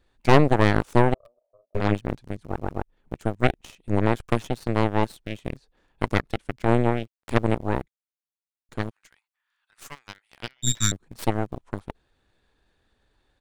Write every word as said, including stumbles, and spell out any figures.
During the way, thorough management of these wildlife, which were rich in the most precious and diverse species, adapted for joinery, cabinet work, carpentry, and from them he only drew considerable profit.